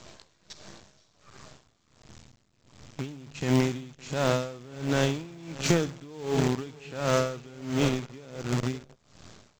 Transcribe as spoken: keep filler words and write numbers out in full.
این که میری کعبه، نه این که دور کعبه میگردی.